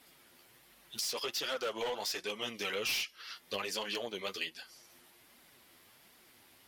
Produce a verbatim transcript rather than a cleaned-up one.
Il se retira d'abord dans ses domaines de Loches, dans les environs de Madrid.